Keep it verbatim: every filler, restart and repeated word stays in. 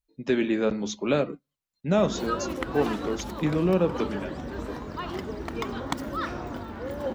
debilidad muscular, náuseas, vómitos y dolor abdominal.